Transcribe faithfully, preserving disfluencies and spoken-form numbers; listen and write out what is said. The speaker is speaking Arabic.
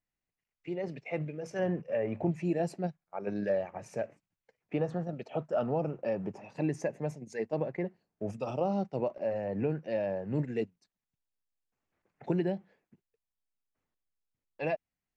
في ناس بتحب مثلا آه، يكون في رسمه على ال- على السقف. في ناس مثلا بتحط انوار، آه، بتخلي السقف مثلا زي طبقه كده، وفي ظهرها طبق آه، لون آه، نور ليد. كل ده. لا،